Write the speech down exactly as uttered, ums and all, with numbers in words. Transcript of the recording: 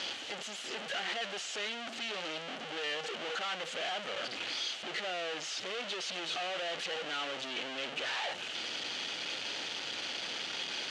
it's just, it, I had the same feeling with Wakanda Forever, because they just used all that technology and they got